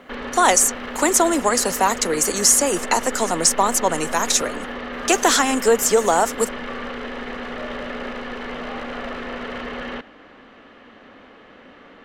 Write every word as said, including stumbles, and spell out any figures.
Plus, Quince only works with factories that use safe, ethical, and responsible manufacturing. Get the high-end goods you'll love with...